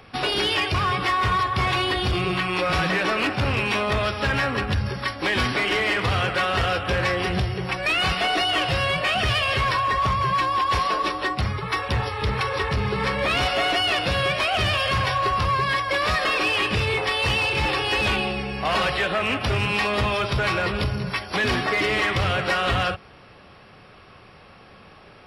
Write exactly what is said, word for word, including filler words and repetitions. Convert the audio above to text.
आज हम तुम सनम मिलके ये वादा करें। आज हम तुम सनम मिलके ये वादा